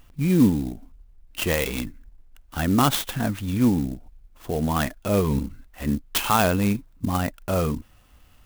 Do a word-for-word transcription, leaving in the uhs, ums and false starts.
You, Jane. I must have you for my own, entirely my own.